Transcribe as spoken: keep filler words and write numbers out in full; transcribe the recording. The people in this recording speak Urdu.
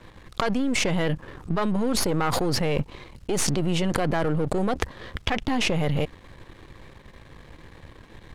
قدیم شہر بمبھور سے ماخوذ ہے۔ اس ڈویژن کا دارالحکومت ٹھٹھہ شہر ہے۔